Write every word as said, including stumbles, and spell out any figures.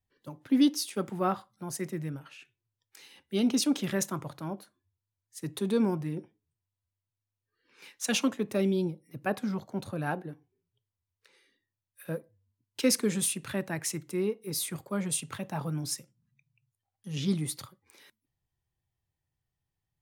Donc plus vite tu vas pouvoir lancer tes démarches. Mais il y a une question qui reste importante, c'est de te demander, sachant que le timing n'est pas toujours contrôlable, euh, qu'est-ce que je suis prête à accepter et sur quoi je suis prête à renoncer? J'illustre.